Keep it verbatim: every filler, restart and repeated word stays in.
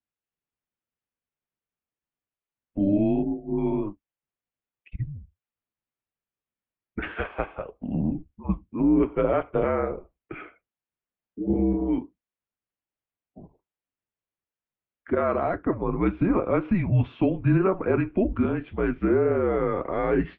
Uh, uh, uh, uh, Caraca, mano, mas sei lá, assim, o som dele era, era empolgante, mas é, a